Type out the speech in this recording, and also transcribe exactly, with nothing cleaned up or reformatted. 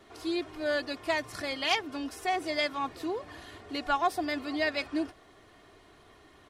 Équipe de quatre élèves, donc seize élèves en tout. Les parents sont même venus avec nous.